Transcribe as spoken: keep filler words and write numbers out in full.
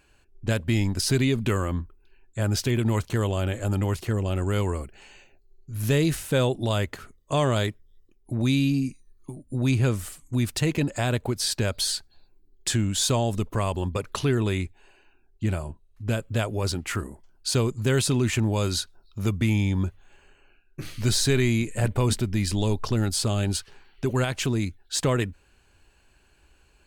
that being the city of Durham and the state of North Carolina and the North Carolina Railroad. They felt like, all right, we we have we've taken adequate steps to solve the problem, but clearly, you know, that that wasn't true. So their solution was the beam. The city had posted these low clearance signs that were actually started